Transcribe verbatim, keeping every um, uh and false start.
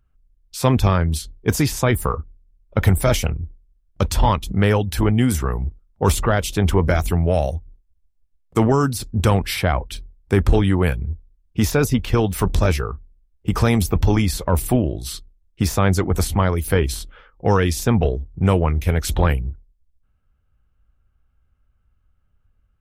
Sometimes it's a cipher, a confession, a taunt mailed to a newsroom or scratched into a bathroom wall. The words don't shout. They pull you in. He says he killed for pleasure. He claims the police are fools. He signs it with a smiley face or a symbol no one can explain.